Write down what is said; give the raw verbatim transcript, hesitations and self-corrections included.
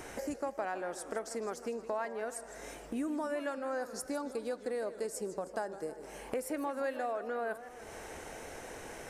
para los próximos cinco años y un modelo nuevo de gestión que yo creo que es importante. Ese modelo nuevo de